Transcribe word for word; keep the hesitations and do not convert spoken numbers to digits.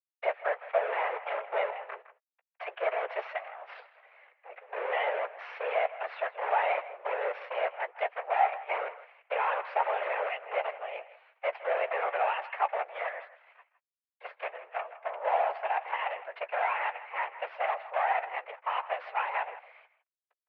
different from men and women to get into sales. Men see it a certain way, women see it a different way. And, you know, I'm someone who, admittedly, it's really been over the last couple of years, just given the, the roles that I've had in particular. I haven't had the sales floor, I haven't had the office, so I haven't